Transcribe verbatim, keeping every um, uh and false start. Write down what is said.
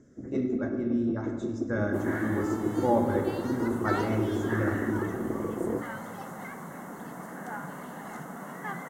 Aquele, aquele artista tipo assim, cobra, que fica nos balés, assim, gratuito.